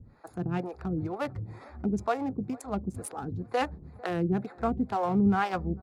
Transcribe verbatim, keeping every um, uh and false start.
saradnje kao i uvek. Gospodine Kupicul, ako se slažete, ja bih pročitala onu najavu